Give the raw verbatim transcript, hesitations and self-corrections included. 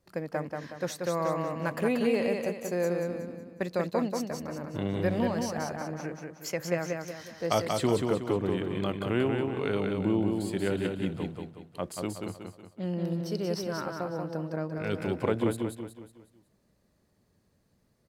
Там, там, то, что, что накрыли этот э, притон, помните, там она mm-hmm. вернулась, а там уже всех связано. Актер, который накрыл, был в сериале «Идол». Отсылка. Mm, интересно, а кого он там драл? Это продюсер.